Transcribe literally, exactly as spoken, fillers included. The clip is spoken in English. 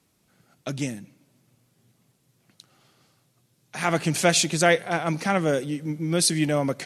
again. I have a confession because I, I'm kind of a, most of you know I'm a